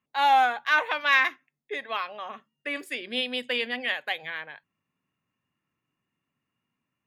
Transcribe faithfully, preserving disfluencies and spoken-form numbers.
เออ อ้าว ทำไม? ผิดหวังเหรอ? ธีมสี มี มีธีมยังเนี่ยแต่งงานอะ?